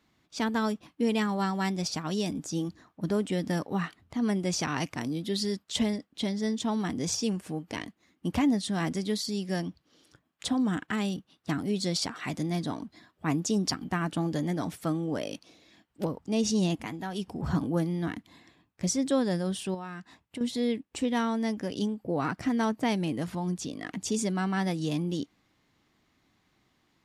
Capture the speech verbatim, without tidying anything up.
笑到月亮弯弯的小眼睛，我都觉得哇，他们的小孩感觉就是全全身充满着幸福感。你看得出来，这就是一个充满爱养育着小孩的那种环境长大中的那种氛围，我内心也感到一股很温暖。可是作者都说啊，就是去到那个英国啊，看到再美的风景啊，其实妈妈的眼里